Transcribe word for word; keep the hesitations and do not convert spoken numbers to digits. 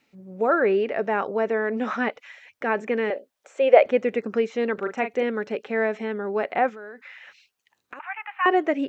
worried about whether or not God's going to see that kid through to completion or protect him or take care of him or whatever, I've already decided that he